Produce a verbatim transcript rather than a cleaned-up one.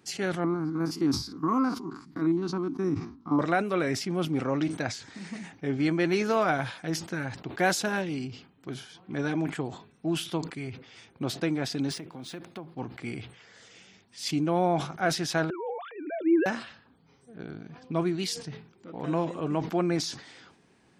Sí, Rolas, así es. Rolas, cariñosamente a Orlando le decimos mis rolitas. Eh, bienvenido a, a esta tu casa y pues me da mucho gusto que nos tengas en ese concepto porque si no haces algo en la vida, eh, no viviste o no, o no pones